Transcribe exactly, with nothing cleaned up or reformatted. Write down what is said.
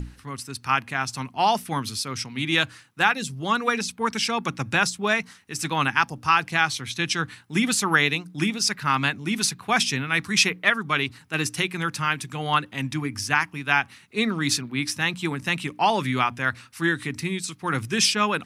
promotes this podcast on all forms of social media. That is one way to support the show, but the best way is to go on to Apple Podcasts or Stitcher, leave us a rating, leave us a comment, leave us a question, and I appreciate everybody that has taken their time to go on and do exactly that in recent weeks. Thank you, and thank you all of you out there for your continued support of this show and